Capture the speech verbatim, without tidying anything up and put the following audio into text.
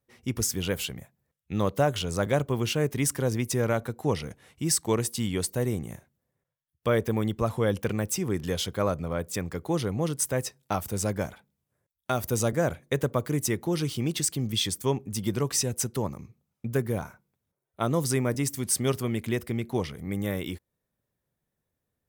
и посвежевшими. Но также загар повышает риск развития рака кожи и скорости ее старения. Поэтому неплохой альтернативой для шоколадного оттенка кожи может стать автозагар. Автозагар – это покрытие кожи химическим веществом дигидроксиацетоном, ди гэ а. Оно взаимодействует с мертвыми клетками кожи, меняя их